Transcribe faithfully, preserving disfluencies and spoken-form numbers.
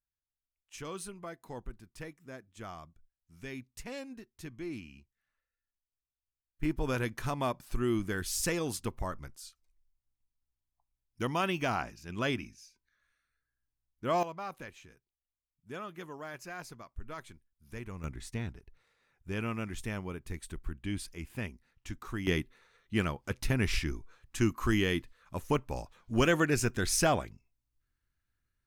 chosen by corporate to take that job, they tend to be people that had come up through their sales departments. They're money guys and ladies. They're all about that shit. They don't give a rat's ass about production. They don't understand it. They don't understand what it takes to produce a thing, to create, you know, a tennis shoe, to create a football, whatever it is that they're selling.